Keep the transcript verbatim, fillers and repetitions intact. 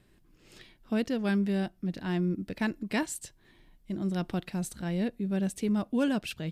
Heute wollen wir mit einem bekannten Gast in unserer Podcast-Reihe über das Thema Urlaub sprechen.